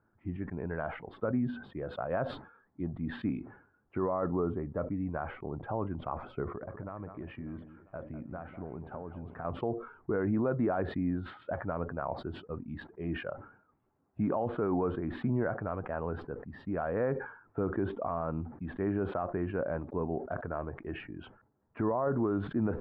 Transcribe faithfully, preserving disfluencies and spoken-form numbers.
Strategic and International Studies, C S I S, in D C Girard was a Deputy National Intelligence Officer for Economic Issues at the National Intelligence Council, where he led the I C's economic analysis of East Asia. He also was a senior economic analyst at the C I A, focused on East Asia, South Asia, and global economic issues. Girard was in the